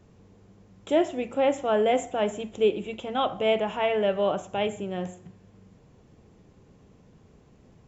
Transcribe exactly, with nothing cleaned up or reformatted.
just request for a less spicy plate if you cannot bear the high level of spiciness